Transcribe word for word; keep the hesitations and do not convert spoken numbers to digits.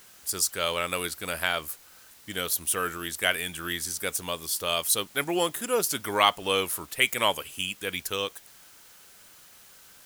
Cisco, and I know he's going to have, you know, some surgery. He's got injuries. He's got some other stuff. So, number one, kudos to Garoppolo for taking all the heat that he took.